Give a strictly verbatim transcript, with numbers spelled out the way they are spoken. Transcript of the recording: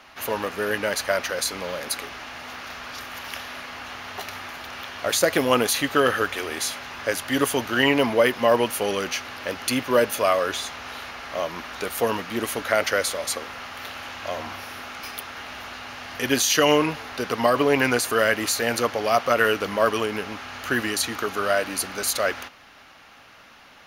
form a very nice contrast in the landscape. Our second one is Heuchera Hercules. Has beautiful green and white marbled foliage and deep red flowers um, that form a beautiful contrast also. Um, it is shown that the marbling in this variety stands up a lot better than marbling in previous Heuchera varieties of this type.